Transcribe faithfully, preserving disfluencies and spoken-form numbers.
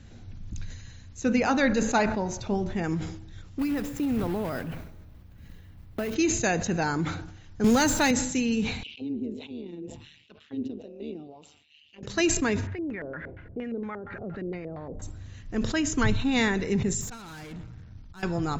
So the other disciples told him, "We have seen the Lord." But he said to them, "Unless I see in his hands the print of the nails, and place my finger in the mark of the nails, and place my hand in his side, I will not